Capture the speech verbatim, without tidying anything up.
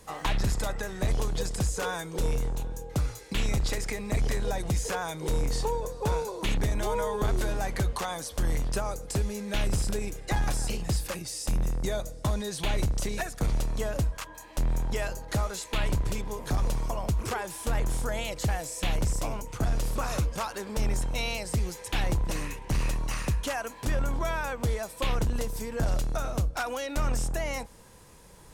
I just start the label just to sign me. Me and Chase connected like we Siamese. uh, We been on a run, feel like a crime spree. Talk to me nicely. I seen his face, seen it. Yup, on his white tee. Let's go. Yeah, yeah, call the Sprite people. Call him, hold on. Private flight franchise sites. On a private flight. Popped him in his hands, he was tight. Caterpillar Rari, I fought to lift it up. uh, I went on the stand.